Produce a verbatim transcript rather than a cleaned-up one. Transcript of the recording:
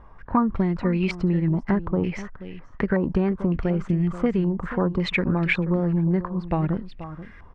Cornplanter used to meet him at Epply's, the great dancing place in the city before District Marshal William Nichols bought it.